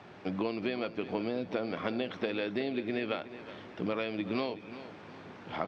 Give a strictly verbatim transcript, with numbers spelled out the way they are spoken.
גונבים אפיקומן, אתה מחנך את הילדים לגניבה, אתה אומר להם לגנוב,